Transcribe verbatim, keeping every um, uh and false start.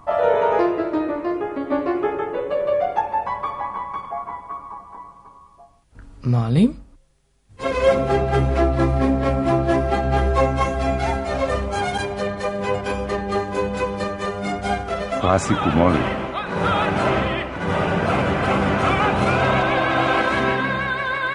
Molim? Pasiku, molim.